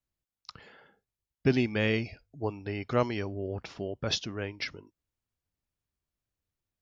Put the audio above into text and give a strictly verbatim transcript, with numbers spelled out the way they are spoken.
Billy May won the Grammy Award for Best Arrangement.